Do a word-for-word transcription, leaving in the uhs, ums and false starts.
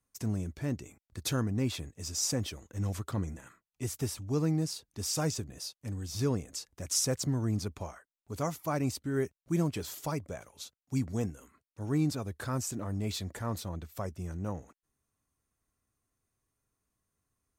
constantly impending, determination is essential in overcoming them. It's this willingness, decisiveness, and resilience that sets Marines apart. With our fighting spirit, we don't just fight battles, we win them. Marines are the constant our nation counts on to fight the unknown.